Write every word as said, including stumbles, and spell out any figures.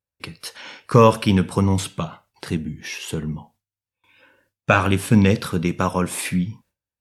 corps qui ne prononce pas, trébuche seulement. Par les fenêtres des paroles fuient,